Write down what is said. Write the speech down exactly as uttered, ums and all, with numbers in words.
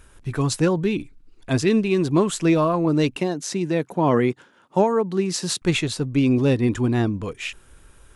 Because they'll be, as Indians mostly are when they can't see their quarry, horribly suspicious of being led into an ambush.